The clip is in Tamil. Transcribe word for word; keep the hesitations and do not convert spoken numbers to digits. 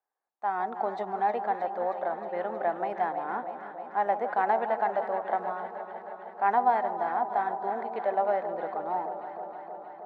தான் கொஞ்சம் முன்னாடி கண்ட தோற்றம் வெறும் பிரம்மைதானா அல்லது கனவுல கண்ட தோற்றமா? கனவா இருந்தா தான் தூங்கிக்கிட்டளவா இருந்திருக்கணும்.